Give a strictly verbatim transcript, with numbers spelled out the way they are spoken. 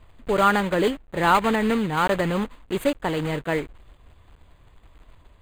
புராணங்களில் ராவணனும் நாரதனும் இசைக்கலைஞர்கள்.